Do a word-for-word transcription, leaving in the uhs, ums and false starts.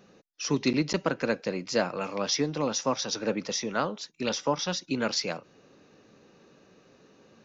S'utilitza per caracteritzar la relació entre les forces gravitacionals i les forces inercials.